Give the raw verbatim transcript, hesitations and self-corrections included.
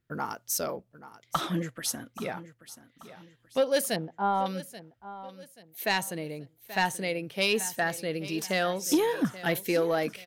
or not. So or not. A hundred percent. Yeah. Hundred percent. Yeah. But listen, um, but listen, um, fascinating, fascinating case, fascinating details. Yeah. I feel like